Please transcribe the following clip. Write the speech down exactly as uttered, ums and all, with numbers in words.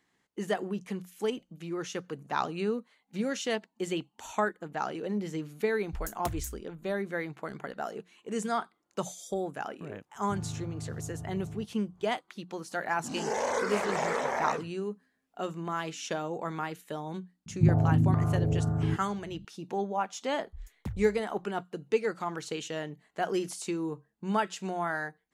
is that we conflate viewership with value. Viewership is a part of value, and it is a very important, obviously, a very, very important part of value. It is not the whole value right. on streaming services. And if we can get people to start asking, what is the value of my show or my film to your platform, instead of just how many people watched it, you're going to open up the bigger conversation that leads to much more